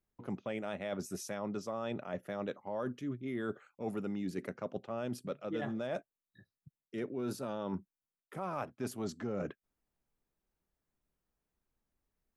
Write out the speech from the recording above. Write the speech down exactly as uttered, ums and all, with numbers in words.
complaint I have is the sound design. I found it hard to hear over the music a couple times, but other yeah. than that, it was, um, God, this was good.